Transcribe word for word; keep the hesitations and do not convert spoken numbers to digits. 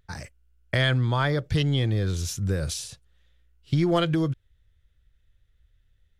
I, and my opinion is this. He wanted to